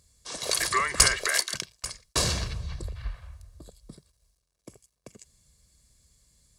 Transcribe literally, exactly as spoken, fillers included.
Deploying flashbang.